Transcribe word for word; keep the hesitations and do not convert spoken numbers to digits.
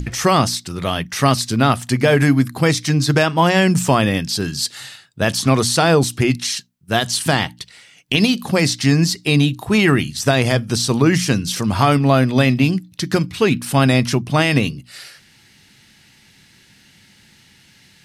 A trust that I trust enough to go to with questions about my own finances. That's not a sales pitch, that's fact. Any questions, any queries, they have the solutions from home loan lending to complete financial planning.